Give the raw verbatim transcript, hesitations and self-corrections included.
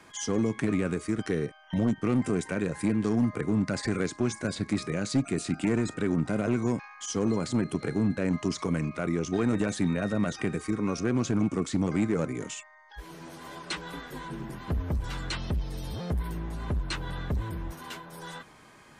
Solo quería decir que, muy pronto estaré haciendo un preguntas y respuestas equis de, así que si quieres preguntar algo, solo hazme tu pregunta en tus comentarios. Bueno, ya sin nada más que decir, nos vemos en un próximo vídeo, adiós.